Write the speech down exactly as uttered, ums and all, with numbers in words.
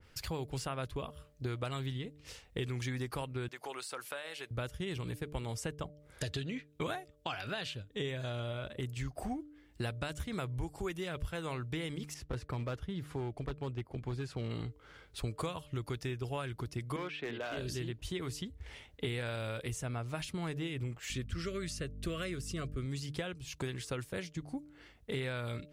inscrit au conservatoire de Ballainvilliers et donc j'ai eu des cours de des cours de solfège et de batterie et j'en ai fait pendant sept ans. T'as tenu ? Ouais. Oh la vache. Et euh, et du coup, la batterie m'a beaucoup aidé après dans le B M X parce qu'en batterie, il faut complètement décomposer son son corps, le côté droit et le côté gauche et les, la, pieds, les, les pieds aussi. Et euh, et ça m'a vachement aidé et donc j'ai toujours eu cette oreille aussi un peu musicale parce que je connais le solfège du coup et euh,